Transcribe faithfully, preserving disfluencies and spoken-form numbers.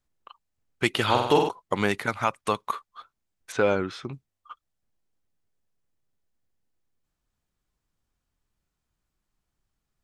Peki hot dog, Amerikan hot dog sever misin?